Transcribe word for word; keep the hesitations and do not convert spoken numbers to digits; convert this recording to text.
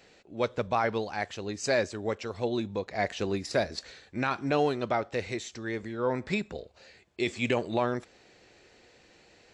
what the Bible actually says, or what your holy book actually says, not knowing about the history of your own people. If you don't learn